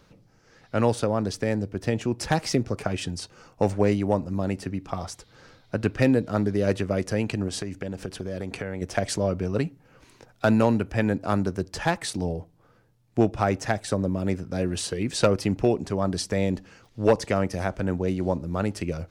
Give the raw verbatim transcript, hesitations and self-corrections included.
and also understand the potential tax implications of where you want the money to be passed. A dependent under the age of eighteen can receive benefits without incurring a tax liability. A non-dependent under the tax law will pay tax on the money that they receive. So it's important to understand what's going to happen and where you want the money to go.